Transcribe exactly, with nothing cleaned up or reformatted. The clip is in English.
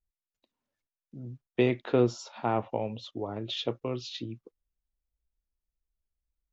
Bakers have homes, while shepherds sheep.